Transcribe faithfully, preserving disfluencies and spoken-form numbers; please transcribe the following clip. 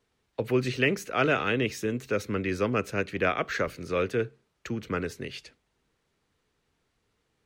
Obwohl sich längst alle einig sind, dass man die Sommerzeit wieder abschaffen sollte, tut man es nicht.